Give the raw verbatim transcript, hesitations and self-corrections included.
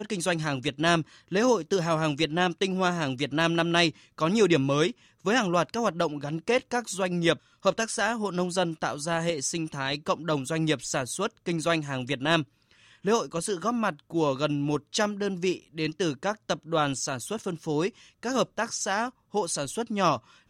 kinh doanh hàng Việt Nam, lễ hội tự hào hàng Việt Nam, tinh hoa hàng Việt Nam năm nay có nhiều điểm mới với hàng loạt các hoạt động gắn kết các doanh nghiệp, hợp tác xã, hộ nông dân tạo ra hệ sinh thái cộng đồng doanh nghiệp sản xuất kinh doanh hàng Việt Nam. Lễ hội có sự góp mặt của gần một trăm đơn vị đến từ các tập đoàn sản xuất phân phối, các hợp tác xã, hộ sản xuất nhỏ,